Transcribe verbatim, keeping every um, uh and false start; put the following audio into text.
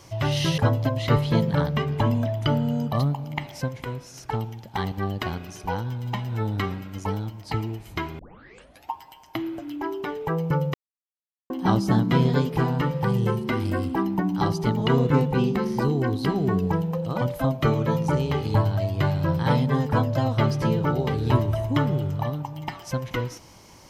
kommt im Schiffchen an und zum Schluss kommt eine ganz langsam zu Fuß. Aus Amerika, hey, hey, aus dem Ruhrgebiet, so, so, und vom Bodensee, ja, ja, einer kommt auch aus Tirol, juhu, und zum Schluss